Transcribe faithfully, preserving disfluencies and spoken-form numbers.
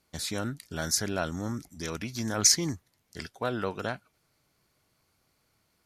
A continuación lanza el álbum "The Original Sin", el cual logra